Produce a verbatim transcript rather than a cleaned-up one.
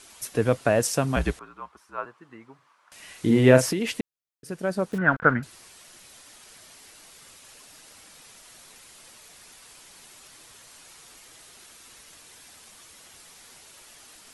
Você teve a peça, mas depois eu dou uma precisada e te digo. E assiste, você traz sua opinião pra mim.